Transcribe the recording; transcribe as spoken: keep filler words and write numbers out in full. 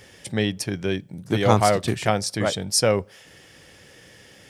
made to the, the, the Ohio Constitution. Constitution. Right. So